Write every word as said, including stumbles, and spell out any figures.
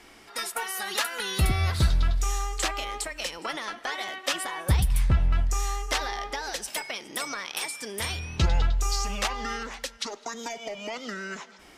This tastes so yummy, yeah. Twerking, twerking, when I buy the things I like. Dollar, dollars dropping on my ass tonight. Drop some money, dropping on my money.